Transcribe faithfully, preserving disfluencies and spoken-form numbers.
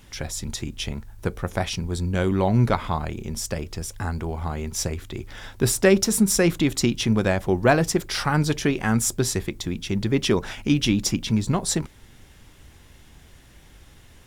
interest in teaching, the profession was no longer high in status and or high in safety. The status and safety of teaching were therefore relative, transitory and specific to each individual, for example teaching is not simply